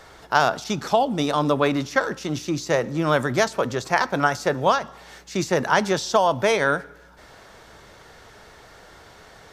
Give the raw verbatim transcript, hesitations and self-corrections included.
Uh, she called me on the way to church, and she said, "You'll never guess what just happened." And I said, "What?" She said, "I just saw a bear